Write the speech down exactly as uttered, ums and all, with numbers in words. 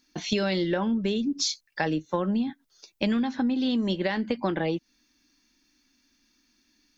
Nació en Long Beach, California, en una familia inmigrante con raíces.